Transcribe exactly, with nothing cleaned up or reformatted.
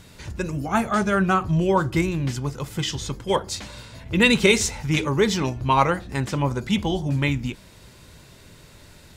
then why are there not more games with official support? In any case, the original modder and some of the people who made the